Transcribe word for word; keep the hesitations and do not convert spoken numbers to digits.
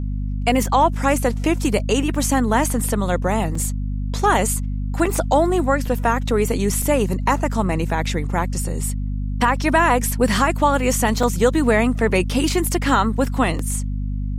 And is all priced at fifty to eighty percent less than similar brands. Plus, Quince only works with factories that use safe and ethical manufacturing practices. Pack your bags with high-quality essentials you'll be wearing for vacations to come with Quince.